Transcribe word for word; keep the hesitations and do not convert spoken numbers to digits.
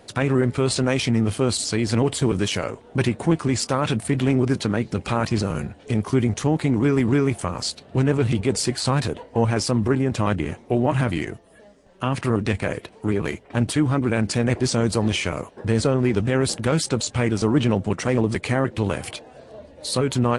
Spader impersonation in the first season or two of the show, but he quickly started fiddling with it to make the part his own, including talking really really fast whenever he gets excited or has some brilliant idea or what have you. After a decade, really, and two hundred ten episodes on the show, there's only the barest ghost of Spader's original portrayal of the character left. So tonight